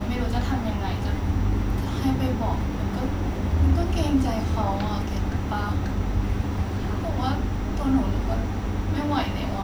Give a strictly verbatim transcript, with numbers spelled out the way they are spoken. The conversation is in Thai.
ไม่รู้จะทำยังไงจะให้ไปบอกมันก็มันก็เกรงใจเขาอ่ะเก็ตปะบอกว่าตัวหนูหนูก็ไม่ไหวแล้ว